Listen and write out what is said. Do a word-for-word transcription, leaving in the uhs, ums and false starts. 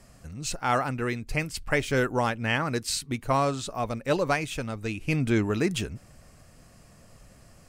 are under intense pressure right now, and it's because of an elevation of the Hindu religion.